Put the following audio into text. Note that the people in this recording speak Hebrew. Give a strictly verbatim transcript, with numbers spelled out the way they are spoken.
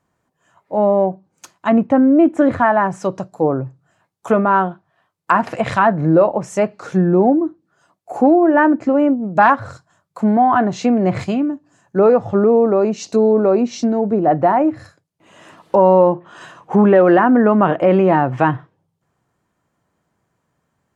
או אני תמיד צריכה לעשות הכל. כלומר, אף אחד לא עושה כלום, כולם תלויים בך כמו אנשים נכים, לא יאכלו, לא ישתו, לא ישנו בלעדייך, או הוא לעולם לא מראה לי אהבה.